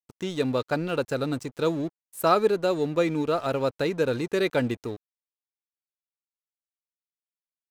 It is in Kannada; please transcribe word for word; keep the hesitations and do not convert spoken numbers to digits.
ಎಂಬ ಕನ್ನಡ ಚಲನಚಿತ್ರವು ಸಾವಿರದ ಒಂಬೈನೂರ ಅರವತ್ತೈದರಲ್ಲಿ ತೆರೆಕಂಡಿತು.